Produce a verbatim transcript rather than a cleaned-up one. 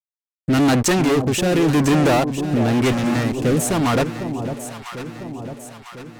ನನ್ನ ಅಜ್ಜಂಗೆ ಹುಷಾರಿಲ್ಲದ್ರಿಂದ ನಂಗೆ ನಿನ್ನೆ ಕೆಲಸ ಮಾಡಕ್